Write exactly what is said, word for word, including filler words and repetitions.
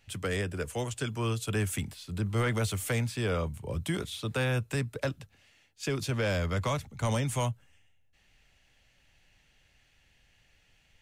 tilbage af det der frokosttilbud, så det er fint. Så det behøver ikke være så fancy og, og dyrt, så der, det alt ser ud til at være, være godt. Man kommer ind for.